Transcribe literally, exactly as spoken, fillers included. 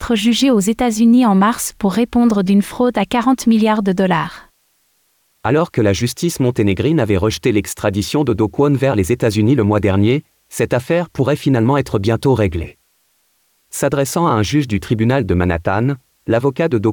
jugé aux États-Unis en mars pour répondre d'une fraude à quarante milliards de dollars. Alors que la justice monténégrine avait rejeté l'extradition de Do Kwon vers les États-Unis le mois dernier, cette affaire pourrait finalement être bientôt réglée. S'adressant à un juge du tribunal de Manhattan, l'avocat de Do